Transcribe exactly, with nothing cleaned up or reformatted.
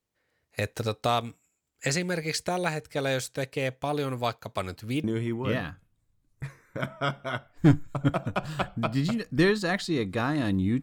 Että tota, esimerkiksi tällä hetkellä, jos tekee paljon vaikkapa nyt video. Knew he would. Yeah. Did you? There's actually a guy on YouTube.